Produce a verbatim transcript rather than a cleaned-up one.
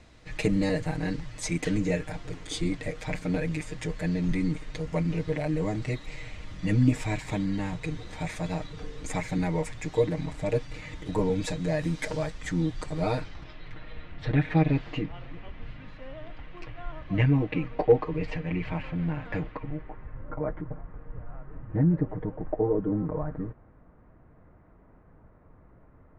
كنا لتعنان سيتني جال أبتشي فارفنا رجع في الجو كان ندين توبان ربلا لوانتك نمني فارفنا كن فارفنا فارفنا بافجو كل لما فرد وجابوا مسجاري كباشو كبا سنفرت نما وكي كوك بس سجالي فارفنا توكبوك كباشو نمي تكو تكو كودون كباشو